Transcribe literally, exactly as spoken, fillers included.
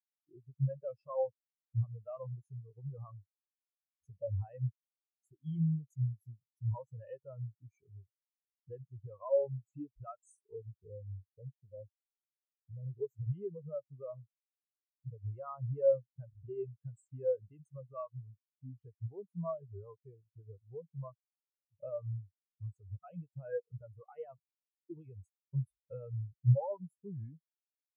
Dokumentarschau und haben dann da noch ein bisschen rumgehangen. Sind dann heim zu ihm, zum, zum, zum Haus seiner Eltern, also ländlicher Raum, viel Platz und ähm, sonst was. Und eine große Familie, muss man dazu sagen. Und dann so, ja, hier, kein Problem, kannst hier in dem Zimmer schlafen und du schläfst im Wohnzimmer. Ich so, ja, okay, ich schläfe im Wohnzimmer. Ähm, haben uns dann so reingeteilt und dann so, ah ja, übrigens, und ähm, morgen früh